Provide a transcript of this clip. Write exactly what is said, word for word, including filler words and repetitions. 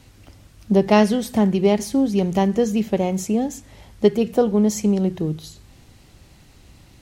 De casos tan diversos i amb tantes diferències, detecta algunes similituds.